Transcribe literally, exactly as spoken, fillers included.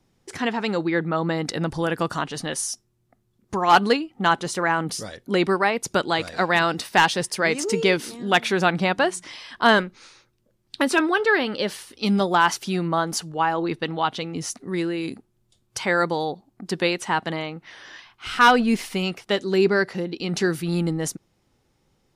kind of having a weird moment in the political consciousness broadly, not just around right. labor rights, but like right. around fascists' rights really? to give yeah. lectures on campus. Um, and so I'm wondering if in the last few months, while we've been watching these really terrible debates happening, how you think that labor could intervene in this